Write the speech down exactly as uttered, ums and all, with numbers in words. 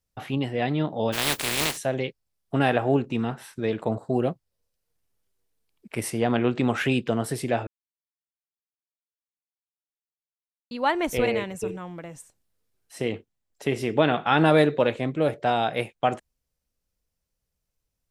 a fines de año o el año que viene sale una de las últimas del Conjuro, que se llama El Último Rito, no sé si las... Igual me suenan eh, esos nombres. Sí, sí, sí. Bueno, Annabelle, por ejemplo, está, es parte